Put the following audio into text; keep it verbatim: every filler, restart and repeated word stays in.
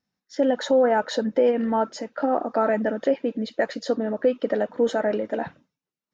Selleks hooajaks on D M A C K aga arendanud rehvid, mis peaksid sobima kõikidele kruusarallidele.